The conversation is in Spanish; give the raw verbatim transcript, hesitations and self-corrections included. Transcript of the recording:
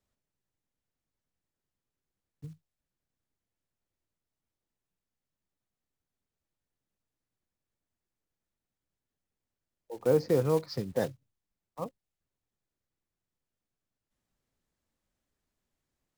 Porque sí, es lo que se intenta, ¿no?